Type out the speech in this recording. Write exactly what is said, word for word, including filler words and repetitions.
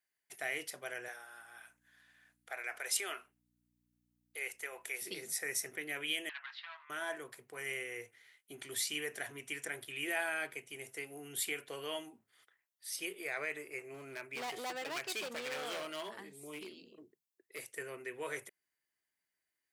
está hecha para la para la presión, este o que sí. se desempeña bien en la presión mal, o que puede inclusive transmitir tranquilidad, que tiene este un cierto don, sí, a ver, en un ambiente la, la verdad machista, que tenido, creo yo, ¿no? Ah, muy sí. este donde vos estés